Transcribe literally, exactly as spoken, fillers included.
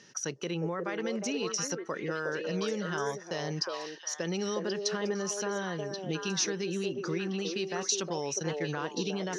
like getting more vitamin D to support your immune health, and spending a little bit of time in the sun, making sure that you eat green leafy vegetables. And if you're not eating enough